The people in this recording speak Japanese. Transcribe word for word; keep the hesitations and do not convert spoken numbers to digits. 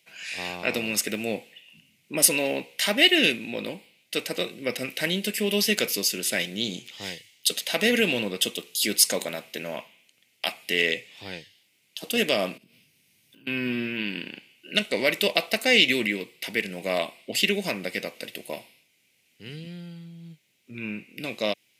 だと思うんですけども、まあ、その食べるものとたと、まあ、他人と共同生活をする際に、はい、ちょっと食べるものとちょっと気を使うかなっていうのはあって、はい、例えばうーんなんか割とあったかい料理を食べるのがお昼ご飯だけだったりとか、うーん、うん、なんか